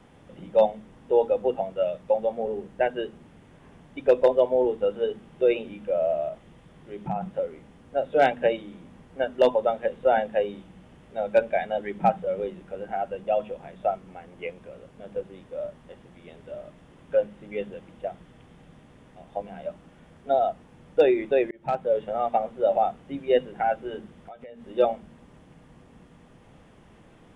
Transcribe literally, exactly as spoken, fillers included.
提供多个不同的工作目录，但是一个工作目录则是对应一个 repository。那虽然可以，那 local 端可以虽然可以那更改那 repository 的位置，可是它的要求还算蛮严格的。那这是一个 S V N 的跟 C V S 的比较。好，后面还有。那对于对于 repository 存放方式的话 ，C V S 它是完全使用